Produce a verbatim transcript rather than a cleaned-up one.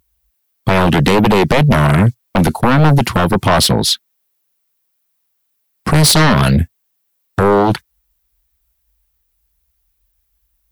by Elder David A. Bednar of the Quorum of the Twelve Apostles. Press on, hold,